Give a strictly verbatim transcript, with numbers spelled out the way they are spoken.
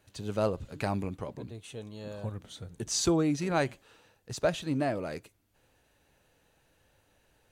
to develop a gambling problem. Addiction, yeah. one hundred percent. It's so easy, like, especially now, like,